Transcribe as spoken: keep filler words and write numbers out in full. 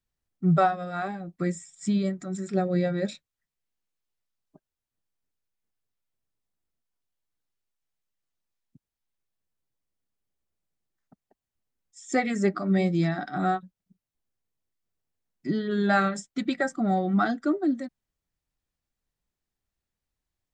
Va, va, va, pues sí, entonces la voy a ver. Series de comedia. Ah, las típicas como Malcolm, el de...